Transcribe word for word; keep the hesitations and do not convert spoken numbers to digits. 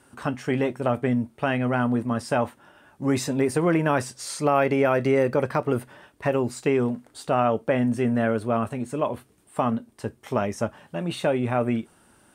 country lick that I've been playing around with myself recently. It's a really nice slidey idea, got a couple of pedal steel style bends in there as well. I think it's a lot of fun to play. So let me show you how the